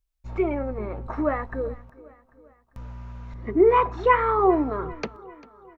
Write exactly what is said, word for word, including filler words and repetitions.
Stone and cracker. Let's go!